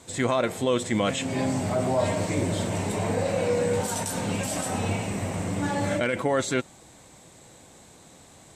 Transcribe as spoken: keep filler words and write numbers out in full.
It's too hot, it flows too much. I've lost the piece. And of course, there's